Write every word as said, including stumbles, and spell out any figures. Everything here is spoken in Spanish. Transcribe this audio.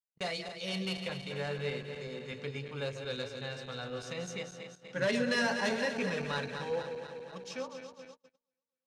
Hay N cantidad de, de, de películas relacionadas con la docencia, pero hay una, hay una que me marcó mucho,